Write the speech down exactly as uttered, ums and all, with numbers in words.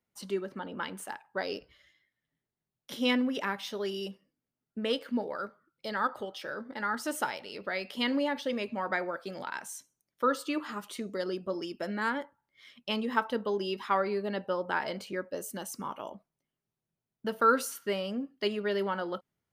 to do with money mindset, right? Can we actually make more in our culture, in our society, right? Can we actually make more by working less? First, you have to really believe in that. And you have to believe, how are you going to build that into your business model? The first thing that you really want to look